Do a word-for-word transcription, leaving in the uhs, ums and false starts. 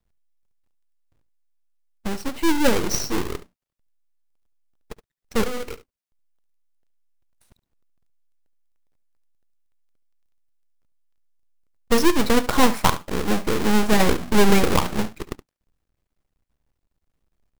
老师去瑞士，对，可是比较靠法国那边，就是在日内瓦那边。